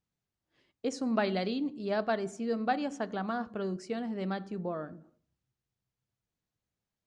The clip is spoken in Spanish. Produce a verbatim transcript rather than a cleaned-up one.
Es un bailarín y ha aparecido en varias aclamadas producciones de Matthew Bourne.